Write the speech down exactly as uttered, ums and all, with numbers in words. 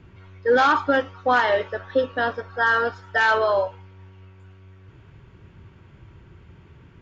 The law school acquired the papers of Clarence Darrow.